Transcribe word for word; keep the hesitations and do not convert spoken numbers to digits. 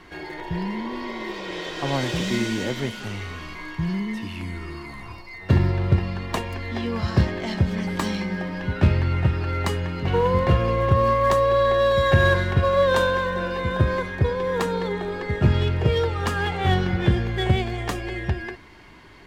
I wanted to be everything to you. You are everything. You are everything.